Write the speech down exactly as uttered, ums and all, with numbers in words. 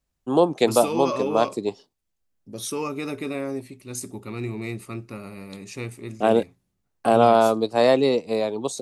ممكن بس بقى، هو ممكن معاك في هو دي. بس هو كده كده يعني في كلاسيكو كمان يومين، فانت شايف ايه يعني الدنيا؟ ايه اللي انا هيحصل؟ متهيالي يعني، بص